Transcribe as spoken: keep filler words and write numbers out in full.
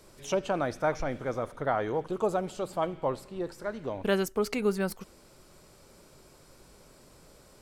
Trzecia najstarsza impreza w kraju, tylko za mistrzostwami Polski i Ekstraligą. Prezes Polskiego Związku